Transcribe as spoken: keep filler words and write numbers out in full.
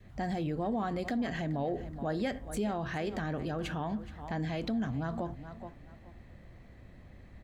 但係如果話你今日係冇，唯一只有喺大陸有廠，但係東南亞國